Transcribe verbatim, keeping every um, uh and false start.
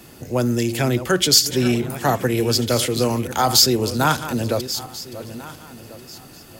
When the county purchased the property, it was industrial zoned. Obviously, it was not an industrial.